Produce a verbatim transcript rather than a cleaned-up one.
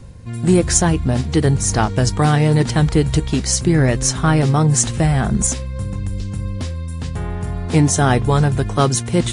The excitement didn't stop as Brian attempted to keep spirits high amongst fans. Inside one of the club's pitch